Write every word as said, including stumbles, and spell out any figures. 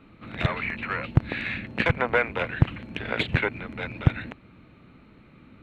How was your trip? Couldn't have been better. Just couldn't have been better.